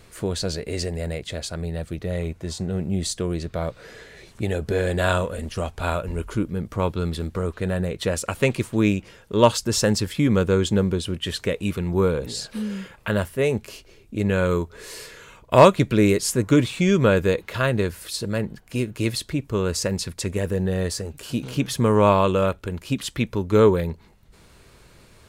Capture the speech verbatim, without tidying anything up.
force as it is in the N H S. I mean, every day there's no news stories about, you know, burnout and dropout and recruitment problems and broken N H S. I think if we lost the sense of humour, those numbers would just get even worse. Yeah. Mm. And I think, you know, arguably it's the good humour that kind of cement give, gives people a sense of togetherness and keep, keeps morale up and keeps people going.